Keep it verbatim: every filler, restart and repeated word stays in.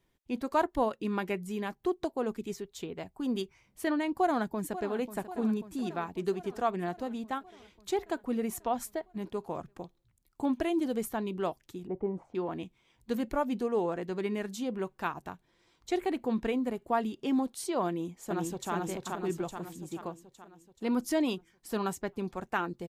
Il tuo corpo immagazzina tutto quello che ti succede, quindi se non hai ancora una consapevolezza cognitiva di dove ti trovi nella tua vita, cerca quelle risposte nel tuo corpo. Comprendi dove stanno i blocchi, le tensioni, dove provi dolore, dove l'energia è bloccata. Cerca di comprendere quali emozioni sono associate a quel blocco fisico. Le emozioni sono un aspetto importante